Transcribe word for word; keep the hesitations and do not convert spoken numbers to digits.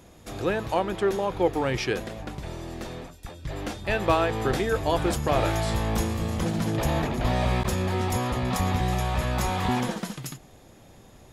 Glenn Armenter Law Corporation, and by Premier Office Products.